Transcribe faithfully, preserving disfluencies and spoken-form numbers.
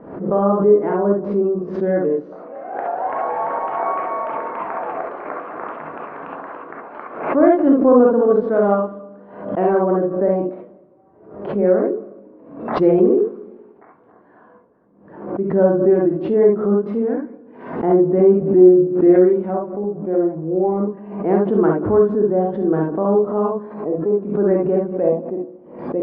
involved in Alateen service. First and foremost, I want to start off, and I want to thank Karen, Jamie, because they're the chair and co-chair, and they've been very helpful, very warm, answering my questions, answering my phone call, and thank you for that guest basket.